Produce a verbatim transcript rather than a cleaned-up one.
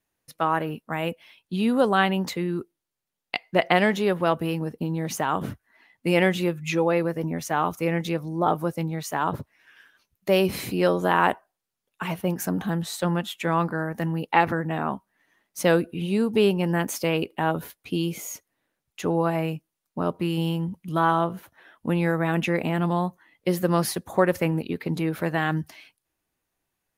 body, right? You aligning to the energy of well-being within yourself, the energy of joy within yourself, the energy of love within yourself. They feel that, I think, sometimes so much stronger than we ever know. So you being in that state of peace, joy, well-being, love, when you're around your animal is the most supportive thing that you can do for them.